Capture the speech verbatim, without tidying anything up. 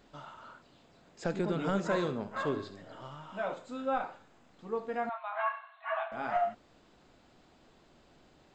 先ほどの反作用の、そうですね。だから普通はプロペラが曲がってたら